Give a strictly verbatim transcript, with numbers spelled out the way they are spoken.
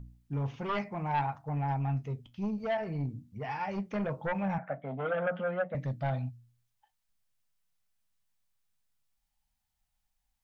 lo fríes con la, con la mantequilla y ya ahí te lo comes hasta que llegue el otro día que te paguen.